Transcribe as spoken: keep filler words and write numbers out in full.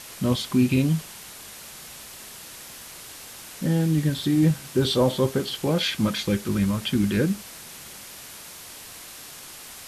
no squeaking. And you can see this also fits flush, much like the Limo two did.